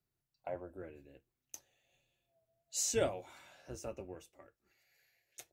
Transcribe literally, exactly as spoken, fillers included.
I regretted it. So, that's not the worst part.